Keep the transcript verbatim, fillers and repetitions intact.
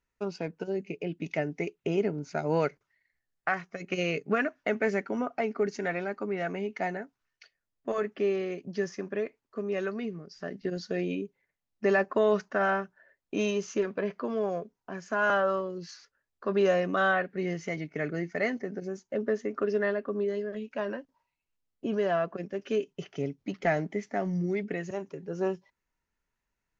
concepto de que el picante era un sabor. Hasta que, bueno, empecé como a incursionar en la comida mexicana porque yo siempre comía lo mismo. O sea, yo soy de la costa y siempre es como asados, comida de mar, pero yo decía, yo quiero algo diferente. Entonces empecé a incursionar en la comida mexicana y me daba cuenta que es que el picante está muy presente. Entonces